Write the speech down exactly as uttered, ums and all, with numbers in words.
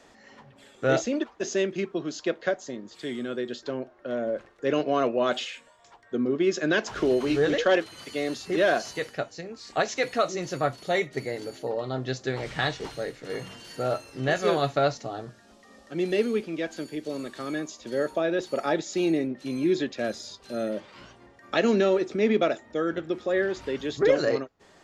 The, they seem to be the same people who skip cutscenes too. You know, they just don't uh, they don't want to watch the movies, and that's cool. We, really? we try to make the games. People yeah. skip cutscenes. I skip cutscenes if I've played the game before and I'm just doing a casual playthrough, but never on my first time. I mean, maybe we can get some people in the comments to verify this, but I've seen in, in user tests, uh, I don't know, it's maybe about a third of the players, they just really? don't want to